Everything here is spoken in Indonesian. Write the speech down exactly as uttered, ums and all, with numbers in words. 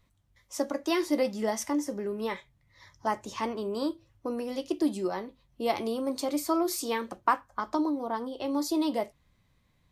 Seperti yang sudah dijelaskan sebelumnya, latihan ini memiliki tujuan, yakni mencari solusi yang tepat atau mengurangi emosi negatif.